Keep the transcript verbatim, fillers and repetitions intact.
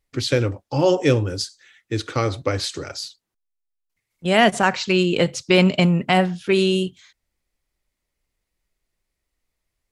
percent of all illness is caused by stress. Yes, actually, it's been in every